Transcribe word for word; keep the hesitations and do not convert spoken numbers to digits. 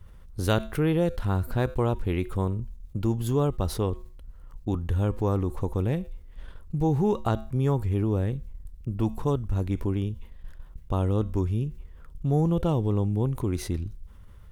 যাত্ৰীৰে ঠাহ খাই পৰা ফেৰীখন ডুব যোৱাৰ পাছত উদ্ধাৰ পোৱা লোকসকলে বহু আত্মীয়ক হেৰুৱাই দুখত ভাগি পৰি পাৰত বহি মৌনতা অৱলম্বন কৰিছিল।